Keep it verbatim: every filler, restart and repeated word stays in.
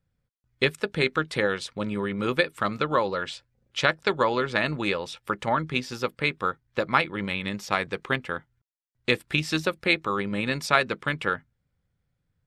If the paper tears when you remove it from the rollers, check the rollers and wheels for torn pieces of paper that might remain inside the printer. If pieces of paper remain inside the printer,